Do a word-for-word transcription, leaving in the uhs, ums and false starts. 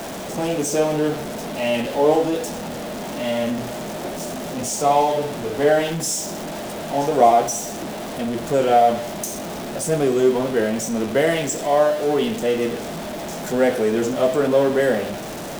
cleaned the cylinder and oiled it and installed the bearings on the rods, and we put uh, assembly lube on the bearings. And the bearings are orientated correctly. There's an upper and lower bearing.